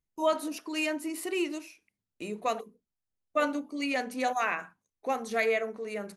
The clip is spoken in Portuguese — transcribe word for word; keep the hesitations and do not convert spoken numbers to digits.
todos os clientes inseridos. E quando, quando o cliente ia lá, quando já era um cliente